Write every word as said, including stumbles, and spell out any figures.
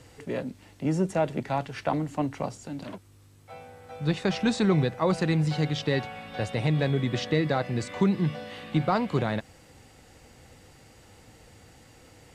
werden. Diese Zertifikate stammen von Trust Center. Durch Verschlüsselung wird außerdem sichergestellt, dass der Händler nur die Bestelldaten des Kunden, die Bank oder eine